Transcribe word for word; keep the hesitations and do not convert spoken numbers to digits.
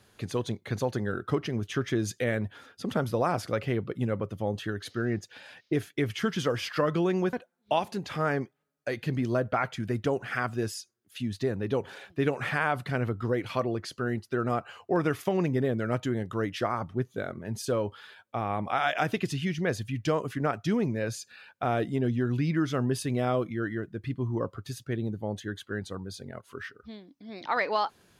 consulting, consulting or coaching with churches, and sometimes they'll ask like, hey, but you know, about the volunteer experience. If, if churches are struggling with it, oftentimes it can be led back to, they don't have this fused in. They don't, they don't have kind of a great huddle experience. They're not, or they're phoning it in. They're not doing a great job with them. And so um, I, I think it's a huge miss. If you don't, if you're not doing this, uh, you know, your leaders are missing out. Your, your, the people who are participating in the volunteer experience are missing out for sure. Mm-hmm. All right. Well,